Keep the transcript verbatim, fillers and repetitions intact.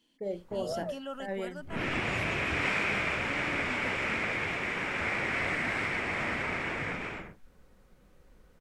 Qué Y, y cosa, que lo está recuerdo bien. también